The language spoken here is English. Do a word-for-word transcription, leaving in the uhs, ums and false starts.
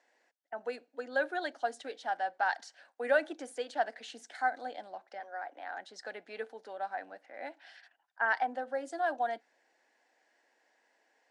And we, we live really close to each other, but we don't get to see each other because she's currently in lockdown right now, and she's got a beautiful daughter home with her. Uh, and the reason I wanted